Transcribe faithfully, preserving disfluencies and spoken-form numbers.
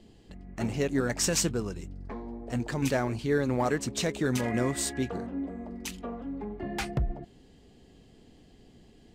and hit your accessibility, and come down here in water to check your mono speaker.